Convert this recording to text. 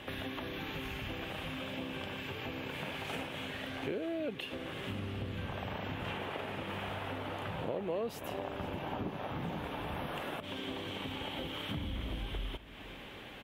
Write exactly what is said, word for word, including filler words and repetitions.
Good. Almost.